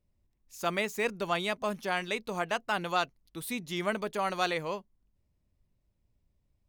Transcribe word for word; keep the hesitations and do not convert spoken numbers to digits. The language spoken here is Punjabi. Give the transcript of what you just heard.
ਸਮੇਂ ਸਿਰ ਦਵਾਈਆਂ ਪਹੁੰਚਾਉਣ ਲਈ ਤੁਹਾਡਾ ਧੰਨਵਾਦ। ਤੁਸੀਂ ਜੀਵਨ ਬਚਾਉਣ ਵਾਲੇ ਹੋ।